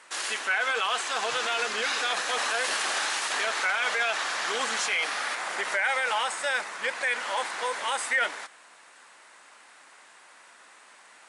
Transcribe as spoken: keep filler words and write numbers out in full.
Die Feuerwehr Lausser hat einen Alarmierungsauftrag der Feuerwehr Losenschein. Die Feuerwehr Lausser wird den Auftrag ausführen.